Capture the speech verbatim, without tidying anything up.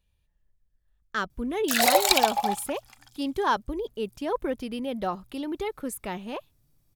আপোনাৰ ইমান বয়স হৈছে কিন্তু আপুনি এতিয়াও প্ৰতিদিনে দহ কিলোমিটাৰ খোজ কাঢ়ে?